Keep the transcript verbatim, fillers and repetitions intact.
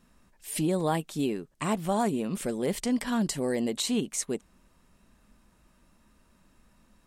Feel like you. Add volume for lift and contour in the cheeks with